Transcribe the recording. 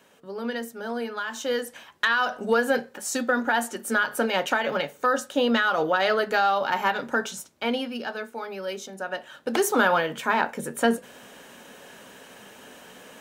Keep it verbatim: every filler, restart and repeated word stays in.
Voluminous Million Lashes out. Wasn't super impressed. It's not something, I tried it when it first came out a while ago. I haven't purchased any of the other formulations of it, but this one I wanted to try out because it says